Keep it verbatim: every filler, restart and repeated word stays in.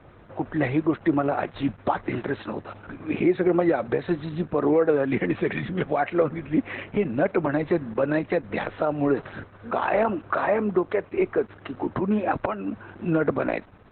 कुठल्याही गोष्टी मला अजिबात इंटरेस्ट नव्हता. हे सगळं माझ्या अभ्यासाची जी परवड झाली आणि सगळी मी वाट लावून घेतली हे नट बनायच्या बनायच्या ध्यासामुळेच. कायम कायम डोक्यात एकच की कुठूनही आपण नट बनायचं.